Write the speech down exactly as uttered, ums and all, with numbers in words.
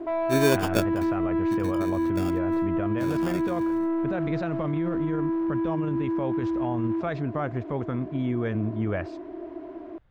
Uh, it does sound like there's still a lot to be uh, to be done there. Let's maybe talk with that, because Anupam, you're you're predominantly focused on Fleischmann Private is focused on E U and U S.